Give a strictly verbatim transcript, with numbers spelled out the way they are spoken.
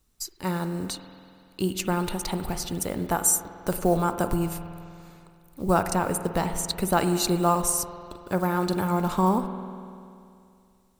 and each round has ten questions in. That's the format that we've worked out is the best, because that usually lasts around an hour and a half.